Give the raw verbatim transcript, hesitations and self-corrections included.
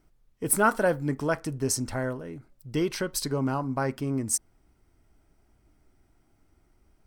It's not that I've neglected this entirely. Day trips to go mountain biking and